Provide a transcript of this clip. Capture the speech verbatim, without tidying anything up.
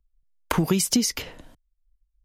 Puristisk.